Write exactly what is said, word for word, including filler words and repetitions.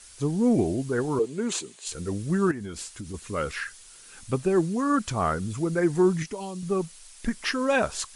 As a rule, they were a nuisance and a weariness to the flesh, but there were times when they verged on the picturesque.